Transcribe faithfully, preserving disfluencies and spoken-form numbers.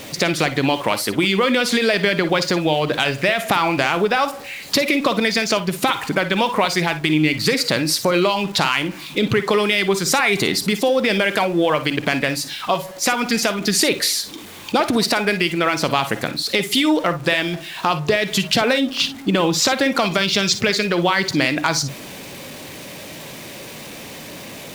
systems like democracy. We erroneously label the Western world as their founder without taking cognizance of the fact that democracy had been in existence for a long time in pre-colonial societies before the American War of Independence of seventeen seventy-six. Notwithstanding the ignorance of Africans, a few of them have dared to challenge, you know, certain conventions placing the white men as